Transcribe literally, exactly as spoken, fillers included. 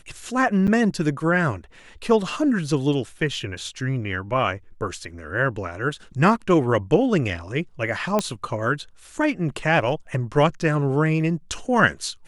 It flattened men to the ground, killed hundreds of little fish in a stream nearby, bursting their air bladders, knocked over a bowling alley like a house of cards, frightened cattle, and brought down rain in torrents,